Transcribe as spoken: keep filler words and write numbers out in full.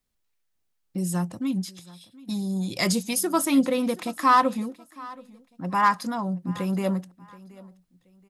Exatamente. E é difícil você empreender porque é caro, viu? Não é barato, não. Empreender é muito.